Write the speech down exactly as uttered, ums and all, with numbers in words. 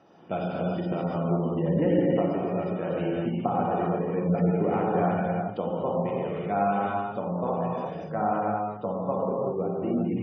dan bisa mampu membiayai fasilitas dari I P A dari pemerintah itu ada. Contoh P L K, contoh S M K, contoh perguruan tinggi